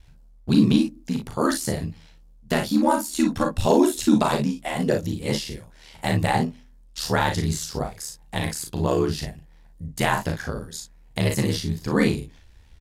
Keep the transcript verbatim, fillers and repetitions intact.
We meet the person that he wants to propose to by the end of the issue. And then tragedy strikes, an explosion, death occurs, and it's in issue three.